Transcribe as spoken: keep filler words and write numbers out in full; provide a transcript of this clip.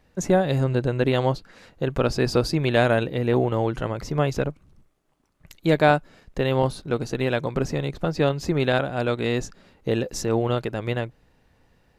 Es donde tendríamos el proceso similar al L uno Ultra Maximizer. Y acá tenemos lo que sería la compresión y expansión, similar a lo que es el C uno, que también